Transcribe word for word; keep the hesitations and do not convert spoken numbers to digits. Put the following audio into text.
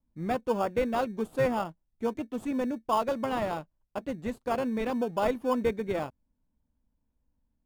ਮੈਂ ਤੁਹਾਡੇ ਨਾਲ ਗੁੱਸੇ ਹਾਂ ਕਿਉਂਕਿ ਤੁਸੀਂ ਮੈਨੂੰ ਪਾਗਲ ਬਣਾਇਆ ਅਤੇ ਜਿਸ ਕਾਰਨ ਮੇਰਾ ਮੋਬਾਈਲ ਫੋਨ ਡਿੱਗ ਗਿਆ।